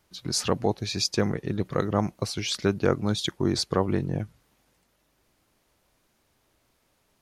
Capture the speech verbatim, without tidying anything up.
с работой системы или программ осуществлять диагностику и исправление